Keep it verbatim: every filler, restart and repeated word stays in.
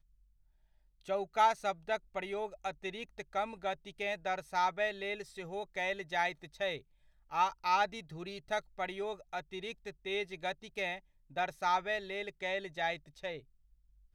चौका शब्दक प्रयोग अतिरिक्त कम गतिकेँ दर्शाबय लेल सेहो कयल जाइत छै आ आदि धुरीथक प्रयोग अतिरिक्त तेज गतिकेँ दर्शाबय लेल कयल जाइत छै।